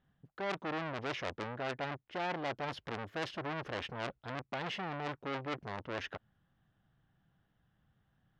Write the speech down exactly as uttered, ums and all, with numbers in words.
उपकार करून म्हज्या शॉपिंग कार्टांत चार लातां स्प्रिंग फेस्ट रूम फ्रेशनर आनी पांचशीं एम एल कोलगेट माउथवॉश घाल.